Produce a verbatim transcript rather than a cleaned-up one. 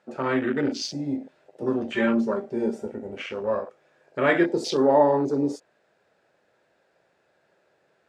time, you're going to see the little gems like this that are going to show up. And I get the sarongs and the